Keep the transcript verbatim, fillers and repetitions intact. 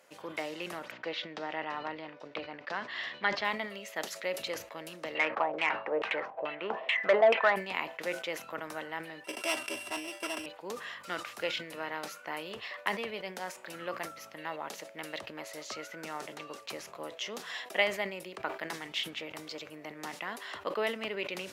మీకు daily notification ద్వారా రావాలి అనుకుంటే కనుక మా ఛానల్ని సబ్స్క్రైబ్ చేసుకొని బెల్ ఐకాన్ని యాక్టివేట్ చేసుకోండి. బెల్ ఐకాన్ని యాక్టివేట్ చేసుకోవడం వల్ల మేము పెట్టే అప్డేట్స్ అన్నీ కూడా మీకు నోటిఫికేషన్ ద్వారా వస్తాయి. అదేవిధంగా స్క్రీన్లో కనిపిస్తున్న వాట్సాప్ నెంబర్కి మెసేజ్ చేసి మీ ఆర్డర్ని బుక్ చేసుకోవచ్చు. ప్రైస్ అనేది పక్కన మెన్షన్ చేయడం జరిగిందనమాట. ఒకవేళ మీరు వీటిని